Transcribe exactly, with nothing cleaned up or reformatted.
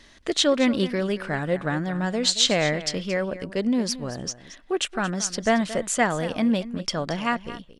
The children eagerly crowded round their mother's chair to hear what the good news was, which promised to benefit Sally and make Matilda happy.